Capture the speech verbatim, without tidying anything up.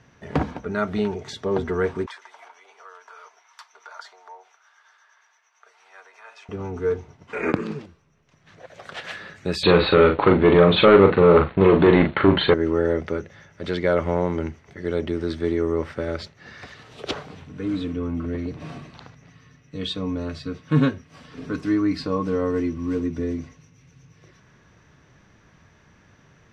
but not being exposed directly to the U V or the, the basking bulb. But yeah, the guys are doing good. This is just a quick video. I'm sorry about the little bitty poops everywhere, but I just got home and figured I'd do this video real fast. The babies are doing great. They're so massive. For three weeks old, they're already really big.